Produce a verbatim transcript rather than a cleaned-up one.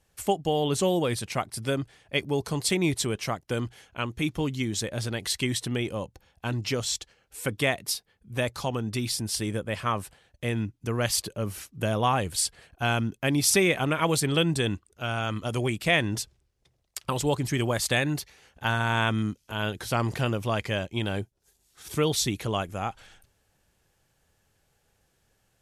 Football has always attracted them, it will continue to attract them, and people use it as an excuse to meet up and just forget their common decency that they have in the rest of their lives. Um, and you see it, and I was in London um, at the weekend. I was walking through the West End um, uh, 'cause I'm kind of like a, you know, thrill seeker like that.